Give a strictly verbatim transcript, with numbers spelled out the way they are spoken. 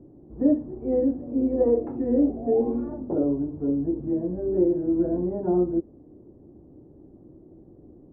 This is electricity flowing from the generator running on the